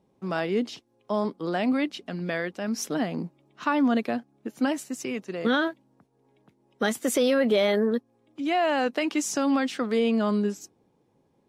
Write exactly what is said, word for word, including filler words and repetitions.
marriage on language and maritime slang. Hi, Monica. It's nice to see you today. Huh? Nice to see you again. Yeah, thank you so much for being on this